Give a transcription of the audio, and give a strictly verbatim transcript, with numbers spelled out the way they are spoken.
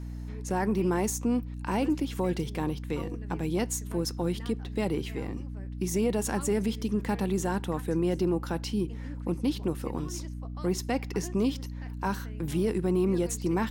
Sagen die meisten, eigentlich wollte ich gar nicht wählen, aber jetzt, wo es euch gibt, werde ich wählen. Ich sehe das als sehr wichtigen Katalysator für mehr Demokratie und nicht nur für uns. Respect ist nicht, ach, wir übernehmen jetzt die Macht.